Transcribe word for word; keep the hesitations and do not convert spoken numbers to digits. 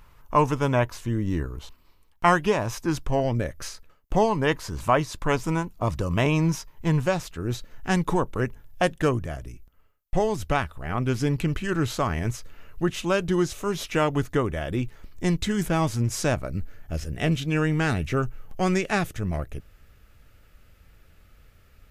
over the next few years. Our guest is Paul Nix. Paul Nix is Vice President of Domains, Investors, and Corporate at GoDaddy. Paul's background is in computer science, which led to his first job with GoDaddy in two thousand seven as an engineering manager on the aftermarket.